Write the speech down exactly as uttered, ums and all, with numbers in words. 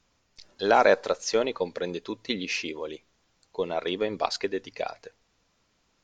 L'area attrazioni comprende tutti gli scivoli, con arrivo in vasche dedicate.